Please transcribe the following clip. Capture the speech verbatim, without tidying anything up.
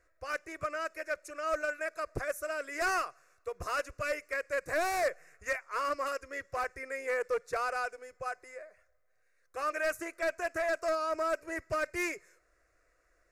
Party बना के जब चुनाव लड़ने का फैसला लिया तो भाजपाई कहते थे ये आम आदमी पार्टी नहीं है तो चार आदमी पार्टी है। कांग्रेसी कहते थे ये तो आम आदमी पार्टी